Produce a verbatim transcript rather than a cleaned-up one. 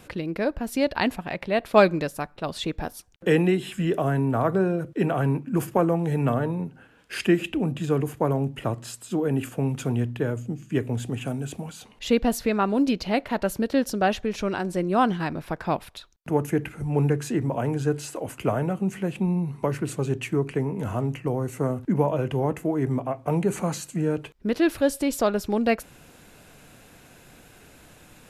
Klinke passiert einfach erklärt Folgendes, sagt Klaus Schepers. Ähnlich wie ein Nagel in einen Luftballon hineinsticht und dieser Luftballon platzt. So ähnlich funktioniert der Wirkungsmechanismus. Schepers Firma Munditec hat das Mittel zum Beispiel schon an Seniorenheime verkauft. Dort wird Mundex eben eingesetzt auf kleineren Flächen, beispielsweise Türklinken, Handläufe, überall dort, wo eben angefasst wird. Mittelfristig soll es Mundex